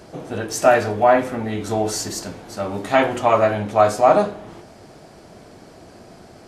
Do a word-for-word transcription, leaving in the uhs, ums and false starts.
that it stays away from the exhaust system. So we'll cable tie that in place later.